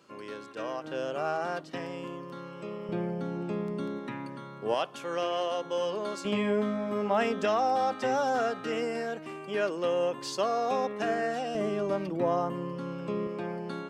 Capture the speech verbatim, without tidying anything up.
We his daughter attain. What troubles you, my daughter dear? You look so pale and wan.